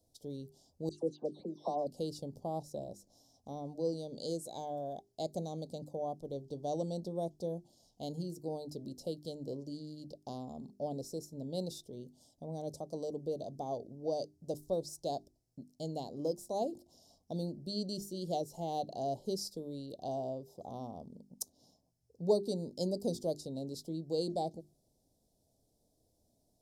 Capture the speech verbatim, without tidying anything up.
with the qualification process. Um, William is our Economic and Cooperative Development Director, and he's going to be taking the lead um, on assisting the ministry. And we're going to talk a little bit about what the first step in that looks like. I mean, B E D C has had a history of um, working in the construction industry way back